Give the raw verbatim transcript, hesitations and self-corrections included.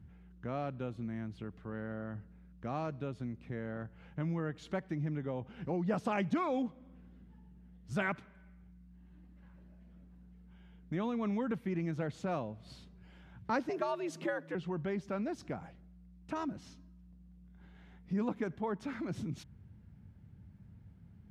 God doesn't answer prayer. God doesn't care. And we're expecting him to go, oh, yes, I do. Zap. The only one we're defeating is ourselves. I think all these characters were based on this guy, Thomas. You look at poor Thomas and